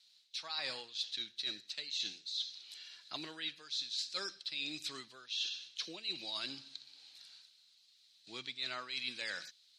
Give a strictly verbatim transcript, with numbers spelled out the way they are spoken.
trials to temptations. I'm going to read verses thirteen through verse twenty-one. We'll begin our reading there.